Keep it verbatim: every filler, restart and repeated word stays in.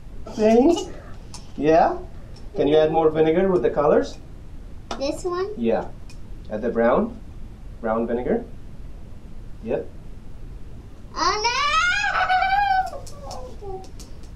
Thing? Yeah? Can you add more vinegar with the colors? This one? Yeah. Add the brown. Brown vinegar. Yep. Oh no!